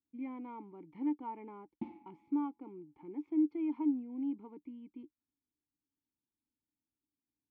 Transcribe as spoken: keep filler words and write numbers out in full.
मूल्यानां वर्धनकारणात् अस्माकं धनसञ्चयः न्यूनीभवति इति।